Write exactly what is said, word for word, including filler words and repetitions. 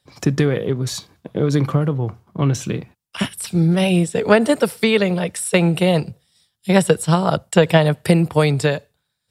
to do it, it was it was incredible, honestly. That's amazing. When did the feeling like sink in? I guess it's hard to kind of pinpoint it.